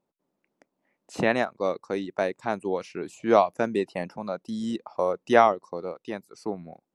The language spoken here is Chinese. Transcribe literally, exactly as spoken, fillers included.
前两个可以被看作是需要分别填充的第一和第二壳的电子数目。